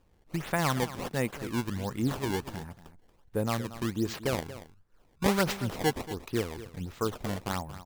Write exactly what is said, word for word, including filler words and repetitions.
He found that the snakes were even more easily attacked than on the previous day. No less than six were killed in the first half hour.